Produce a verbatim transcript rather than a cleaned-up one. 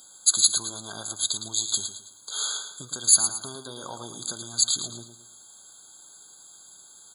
združenja evropske muzike. Interesantno je da je ovaj italijanski umetnik